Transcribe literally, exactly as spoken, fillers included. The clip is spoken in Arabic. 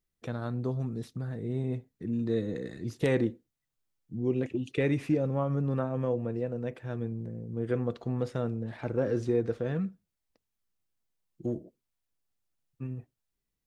كان عندهم اسمها ايه ال- الكاري. بيقول لك الكاري فيه انواع منه ناعمه ومليانه نكهه من من غير ما تكون مثلا حراقه زياده، فاهم؟ و... مم.